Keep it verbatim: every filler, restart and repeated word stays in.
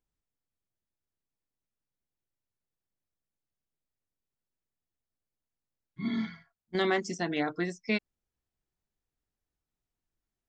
No manches, amiga, pues es que